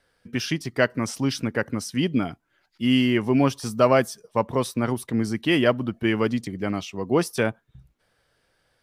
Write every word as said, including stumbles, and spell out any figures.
Пишите, как нас слышно, как нас видно. И вы можете задавать вопросы на русском языке. Я буду переводить их для нашего гостя.